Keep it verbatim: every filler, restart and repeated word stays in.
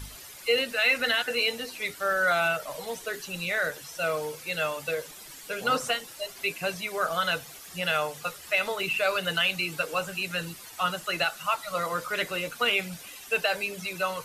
It, I've been out of the industry for uh, almost thirteen years. So, you know, there, there's no sense that because you were on a, you know, a family show in the nineties that wasn't even honestly that popular or critically acclaimed, that that means you don't